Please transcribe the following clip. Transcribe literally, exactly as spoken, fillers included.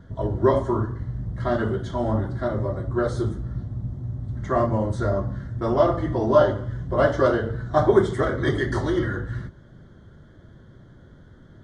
a rougher kind of a tone. It's kind of an aggressive trombone sound that a lot of people like, but I try to, I always try to make it cleaner.